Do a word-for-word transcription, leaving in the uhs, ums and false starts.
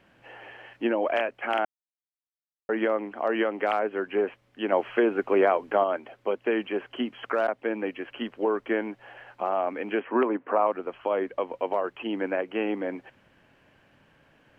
you know, at times our young our young guys are just, you know, physically outgunned, but they just keep scrapping, they just keep working, um, and just really proud of the fight of, of our team in that game. And